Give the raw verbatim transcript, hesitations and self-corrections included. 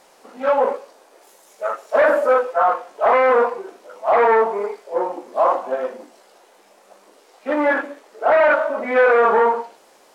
Jungs, das Beste, das Auge, Auge und Augen. Kinder, lass du dir